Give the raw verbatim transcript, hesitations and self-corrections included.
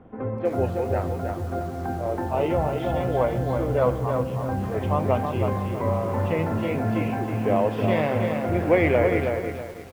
政府首长呃采用纤维塑料长的传感器和先进技术，表现未来